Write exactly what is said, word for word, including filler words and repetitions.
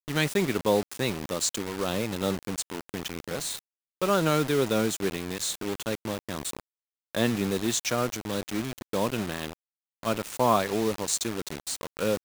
You may think it a bold thing thus to array in an unprincipled printing press, but I know there are those reading this who will take my counsel, and in the discharge of my duty to God and man, I defy all the hostilities of earth